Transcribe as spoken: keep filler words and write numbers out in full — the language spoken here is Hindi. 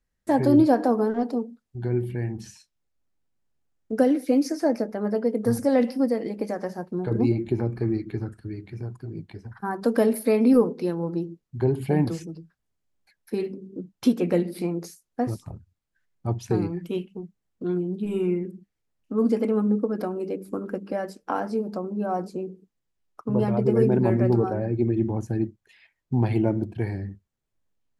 साथ तो गर्ल नहीं जाता होगा ना तो। गर्लफ्रेंड्स। गर्ल फ्रेंड्स के साथ जाता है मतलब कि दस हाँ, का लड़की को जा- लेके जाता है साथ में कभी अपने। एक के साथ, कभी एक के साथ, कभी एक के साथ, कभी एक के साथ। हाँ तो गर्ल फ्रेंड ही होती है वो भी। फालतू गर्लफ्रेंड्स। की। फिर ठीक है गर्ल फ्रेंड्स बस। हाँ, अब सही हाँ है। ठीक है। हम्म, ये रुक जा तेरी मम्मी को बताऊंगी देख फोन करके आज आज ही बताऊंगी आज ही। कहूंगी बता आंटी दे देखो भाई, ये मैंने बिगड़ रहा मम्मी है को तुम्हारा। बताया कि मेरी बहुत सारी महिला मित्र हैं।